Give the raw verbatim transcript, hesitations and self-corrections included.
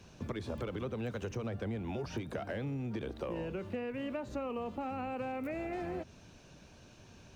Prisa, pero pilota, muñeca chochona y también música en directo. Quiero que viva solo para mí.